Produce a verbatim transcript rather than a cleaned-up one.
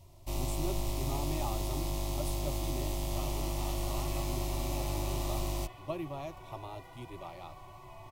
مسند امام اعظم اسکفی نے کتاب الآثار اپنی کا بروایت حماد کی روایات